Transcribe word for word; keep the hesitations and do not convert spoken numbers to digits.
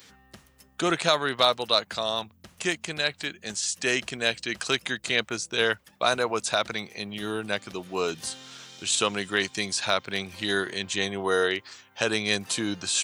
Go to Calvary Bible dot com, get connected, and stay connected. Click your campus there. Find out what's happening in your neck of the woods. There's so many great things happening here in January, heading into the